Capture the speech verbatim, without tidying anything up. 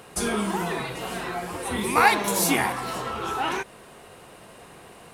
Mic check!